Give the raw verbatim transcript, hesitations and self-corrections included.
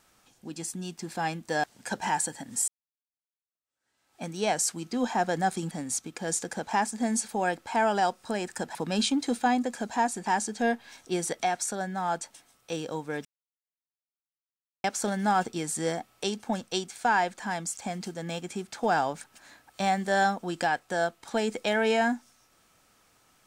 We just need to find the capacitance. And yes, we do have enough inductance because the capacitance for a parallel plate formation to find the capacitor is epsilon naught A over D. Epsilon naught is eight point eight five times ten to the negative twelve. And uh, we got the plate area